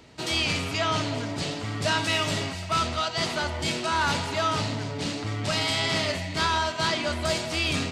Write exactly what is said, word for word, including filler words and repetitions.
Dame un poco de satisfacción, pues nada, yo soy sin